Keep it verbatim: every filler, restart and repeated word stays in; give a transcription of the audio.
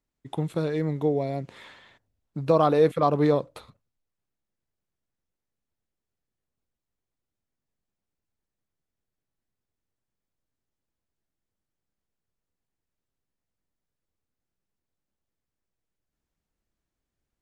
يكون فيها ايه من جوه يعني؟ بتدور على ايه في العربيات؟